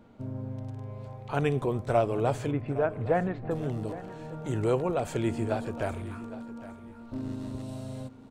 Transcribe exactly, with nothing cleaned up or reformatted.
Han encontrado la felicidad ya en este mundo y luego la felicidad eterna.